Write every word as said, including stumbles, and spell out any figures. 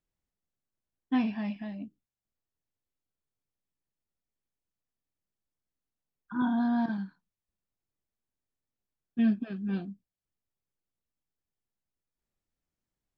はいはいはい。ああ、うんうんうん。